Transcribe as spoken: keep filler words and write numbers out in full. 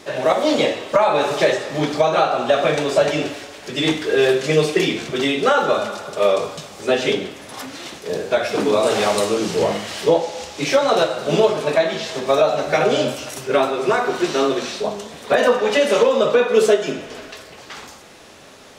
Уравнение. Правая эта часть будет квадратом для p минус один поделить, э, минус три поделить на два э, значения. Э, так, чтобы она не равна нулю была. Но еще надо умножить на количество квадратных корней разных знаков из данного числа. Поэтому получается ровно p плюс один.